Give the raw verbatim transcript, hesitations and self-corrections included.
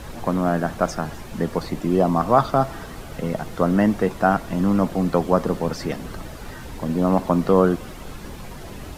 con una de las tasas de positividad más bajas, eh, actualmente está en uno punto cuatro por ciento. Continuamos con todo el